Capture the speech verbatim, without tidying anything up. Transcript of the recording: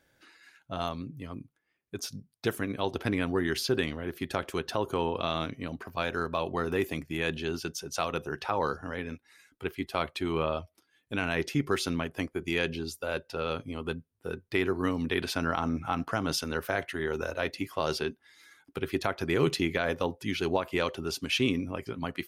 Um, you know, it's different all depending on where you're sitting, right? If you talk to a telco, uh, you know, provider about where they think the edge is, it's it's out at their tower, right? And but if you talk to uh, and an I T person might think that the edge is that uh, you know the the data room, data center on on premise in their factory or that I T closet. But if you talk to the O T guy, they'll usually walk you out to this machine. Like it might be